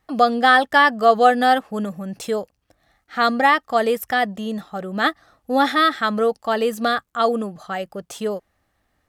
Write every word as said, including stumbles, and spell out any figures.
बङ्गालका गभर्नर हुनुहुन्थ्यो। हाम्रा कलेजका दिनहरूमा उहाँ हाम्रो कलेजमा आउनुभएको थियो।